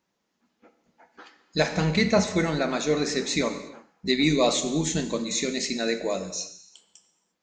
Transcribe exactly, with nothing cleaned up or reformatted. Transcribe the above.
Las tanquetas fueron la mayor decepción, debido a su uso en condiciones inadecuadas.